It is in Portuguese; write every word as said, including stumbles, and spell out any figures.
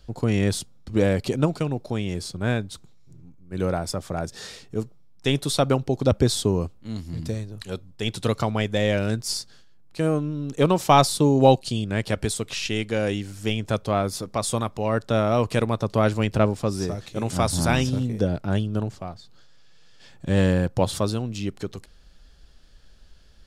Não conheço. É, que, não que eu não conheço, né? Melhorar essa frase. Eu tento saber um pouco da pessoa. Uhum. Entendo. Eu tento trocar uma ideia antes. Porque eu, eu não faço walk-in, né? Que é a pessoa que chega e vem tatuar, passou na porta, ah, eu quero uma tatuagem, vou entrar, vou fazer. Saquei. Eu não faço uhum, ainda, saquei. ainda não faço. É, posso fazer um dia, porque eu tô...